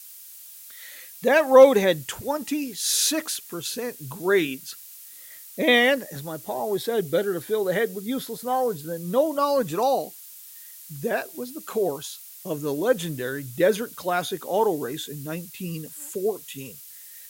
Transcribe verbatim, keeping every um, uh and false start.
That road had twenty-six percent grades. And, as my pa always said, better to fill the head with useless knowledge than no knowledge at all. That was the course of the legendary Desert Classic Auto Race in nineteen fourteen.